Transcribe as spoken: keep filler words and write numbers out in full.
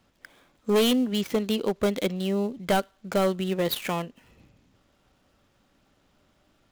Lane recently opened a new Dak Galbi restaurant.